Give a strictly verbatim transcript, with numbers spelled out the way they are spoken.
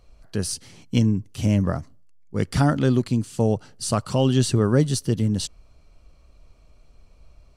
practice in Canberra. We're currently looking for psychologists who are registered in Australia